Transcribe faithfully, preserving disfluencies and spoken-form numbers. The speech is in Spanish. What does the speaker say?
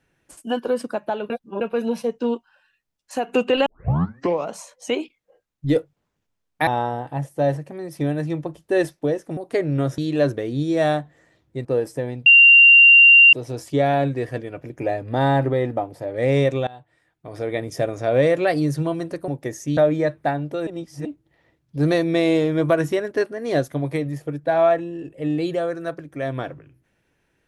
dentro de su catálogo, pero pues no sé, tú, o sea, tú te las todas, ¿sí? Yo, ah, hasta esa que mencionas y un poquito después, como que no sé si las veía y en todo este evento social de salir una película de Marvel, vamos a verla, vamos a organizarnos a verla y en su momento como que sí sabía tanto de Nick, ¿sí? Entonces me, me, me parecían entretenidas, como que disfrutaba el, el ir a ver una película de Marvel.